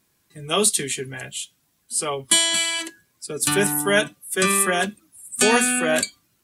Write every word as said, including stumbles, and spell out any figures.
and those two should match. So, so it's fifth fret, fifth fret, fourth fret,